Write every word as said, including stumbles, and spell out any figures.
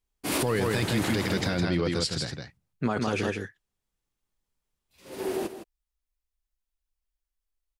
Florian, thank, thank you for taking the time to be with us today. today. My, My pleasure. pleasure.